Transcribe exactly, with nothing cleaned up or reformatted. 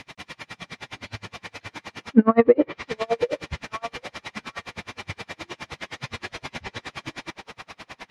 nueve, nueve, nueve.